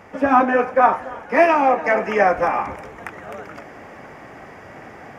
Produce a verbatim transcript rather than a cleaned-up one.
हमें उसका घेराव कर दिया था।